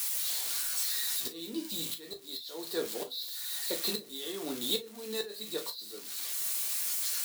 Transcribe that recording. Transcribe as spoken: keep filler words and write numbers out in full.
D ayen i t-yeǧǧan ad yesɛu tabɣest akken ad d-iɛiwen yal win ara t-id-iqesden.